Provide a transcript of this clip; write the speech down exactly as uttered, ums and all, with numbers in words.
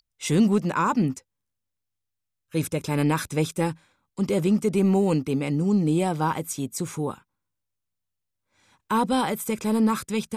»Schönen guten Abend«, rief der kleine Nachtwächter, und er winkte dem Mond, dem er nun näher war als je zuvor. Aber als der kleine Nachtwächter